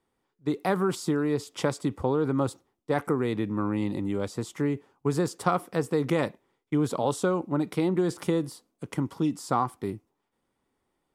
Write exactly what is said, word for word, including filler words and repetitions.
The ever-serious Chesty Puller, the most decorated Marine in U S history, was as tough as they get. He was also, when it came to his kids, a complete softy.